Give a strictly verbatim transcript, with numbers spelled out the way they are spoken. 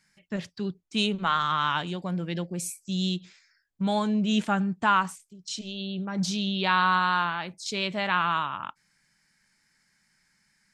per tutti, ma io quando vedo questi mondi fantastici, magia, eccetera,